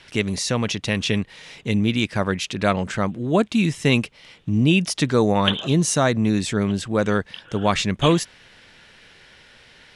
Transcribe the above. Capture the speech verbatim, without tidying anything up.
giving so much attention in media coverage to Donald Trump. What do you think needs to go on inside newsrooms, whether the Washington Post,